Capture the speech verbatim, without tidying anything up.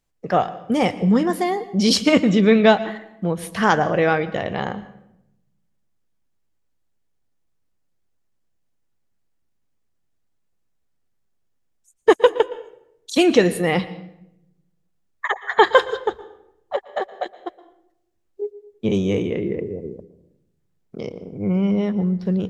なんか、ね、思いません？じ自分がもうスターだ俺はみたいな。謙虚ですね。いやいやいやいやいやいや。ねえ、ほんとに。